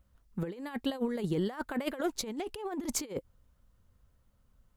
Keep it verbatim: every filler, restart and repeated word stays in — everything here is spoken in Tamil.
வெளிநாட்டுல உள்ள எல்லா கடைகளும் சென்னைக்கே வந்துருச்சு.